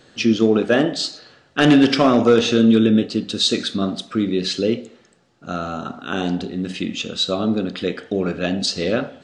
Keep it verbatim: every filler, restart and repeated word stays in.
Choose all events, and in the trial version you're limited to six months previously uh, and in the future. So I'm going to click all events here.